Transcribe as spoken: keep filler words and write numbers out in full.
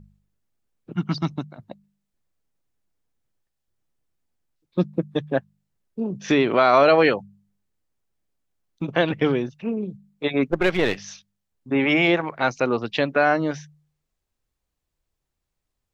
Sí, va, ahora voy yo. Dale, pues. Eh, ¿qué prefieres? ¿Vivir hasta los ochenta años